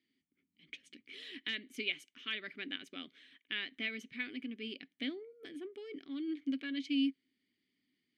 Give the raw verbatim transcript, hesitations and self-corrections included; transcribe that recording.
Interesting. Um, so yes, highly recommend that as well. Uh, there is apparently going to be a film at some point on the Vanity